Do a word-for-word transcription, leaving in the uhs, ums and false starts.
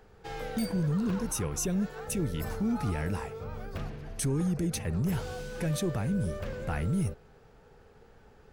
一股浓浓的酒香就已扑鼻而来。酌一杯陈酿，感受百米白面。